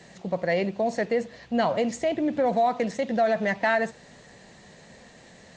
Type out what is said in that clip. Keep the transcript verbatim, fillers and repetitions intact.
desculpa para ele, com certeza. Não, ele sempre me provoca, ele sempre dá olhar pra minha cara.